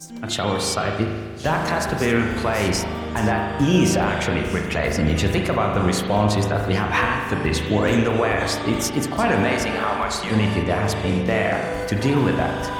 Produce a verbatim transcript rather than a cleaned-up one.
shall we say, that has to be replaced, and that is actually replacing. If you think about the responses that we have had to this war in the West, it's it's quite amazing how much unity there has been there to deal with that.